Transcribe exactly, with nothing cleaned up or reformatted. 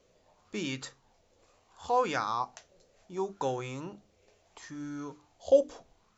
Beat, 好呀 You going to hope